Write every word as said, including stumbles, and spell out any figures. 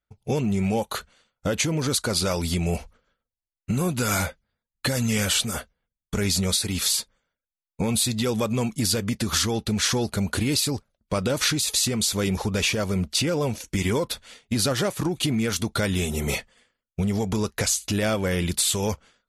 Он не мог, о чем уже сказал ему. «Ну да, конечно», — произнес Ривз. Он сидел в одном из обитых желтым шелком кресел, подавшись всем своим худощавым телом вперед и зажав руки между коленями. У него было костлявое лицо,